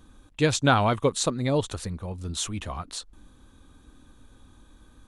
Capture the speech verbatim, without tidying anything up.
Just now I've got something else to think of than sweethearts.